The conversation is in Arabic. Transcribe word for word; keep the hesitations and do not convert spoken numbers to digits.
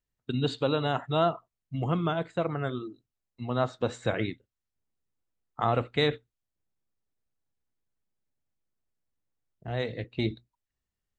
بالنسبة لنا احنا مهمة أكثر من المناسبة السعيدة. عارف كيف؟ أي أكيد.